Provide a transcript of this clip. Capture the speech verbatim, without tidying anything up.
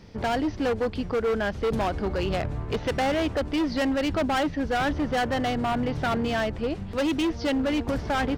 पैंतालीस लोगों की कोरोना से मौत हो गई है। इससे पहले इकतीस जनवरी को बाईस हजार से ज्यादा नए मामले सामने आए थे। वहीं बीस जनवरी को साढ़े